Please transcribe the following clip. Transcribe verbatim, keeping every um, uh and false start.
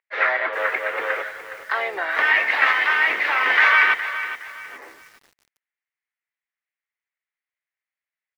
I'm a icon, icon.